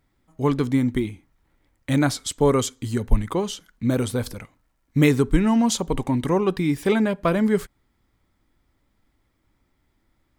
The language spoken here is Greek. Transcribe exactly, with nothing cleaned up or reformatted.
World of ντι εν πι. Ένας σπόρος γεωπονικός, μέρος δεύτερο. Με ειδοποιούν όμως από το control ότι θέλει να παρέμβει ο